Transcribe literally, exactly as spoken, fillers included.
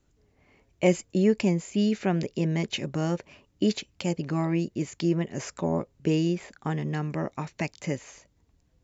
As you can see from the image above, each category is given a score based on a number of factors.